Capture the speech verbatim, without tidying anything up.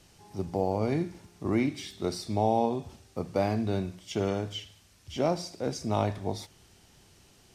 The boy reached the small, abandoned church just as night was